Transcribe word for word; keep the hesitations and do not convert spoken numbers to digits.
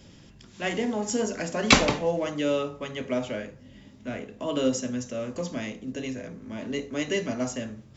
like damn nonsense I study for whole one year one year plus right like all the semester cause my intern is at my my intern is my last sem